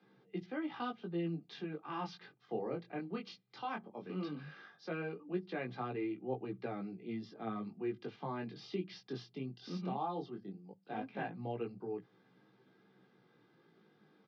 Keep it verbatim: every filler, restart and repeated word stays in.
it's very hard for them to ask for it and which type of it. Mm. So with James Hardie, what we've done is um, we've defined six distinct mm-hmm. styles within that, okay. that modern broad.